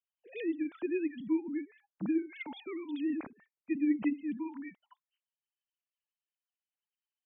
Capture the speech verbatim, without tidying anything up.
et de Frederiksborg, de Chancellorsville et de Gettysburg.